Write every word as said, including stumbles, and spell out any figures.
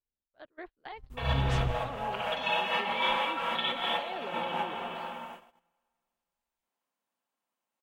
but reflects the